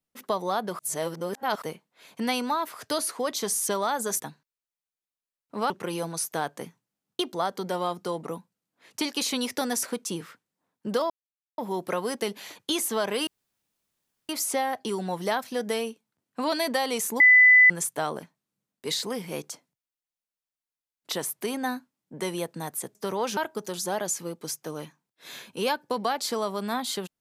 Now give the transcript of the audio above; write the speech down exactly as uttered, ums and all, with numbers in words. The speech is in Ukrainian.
В Павла до псевдотахти. Наймав, хто схоче з села заста. Вар прийому стати. І плату давав добру. Тільки що ніхто не схотів. Довго управитель і сварився, і умовляв людей. Вони далі й слухати не стали. Пішли геть. Частина дев'ятнадцята. Торожу Марку тож зараз випустили. І як побачила вона, що